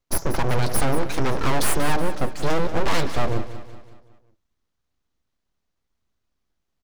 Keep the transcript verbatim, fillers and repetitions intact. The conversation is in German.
Kombination kann man ausladen, kopieren und einfügen.